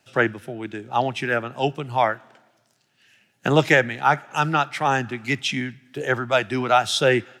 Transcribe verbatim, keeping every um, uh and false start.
Pray before we do. I want you to have an open heart. And look at me. I, I'm not trying to get you to everybody do what I say.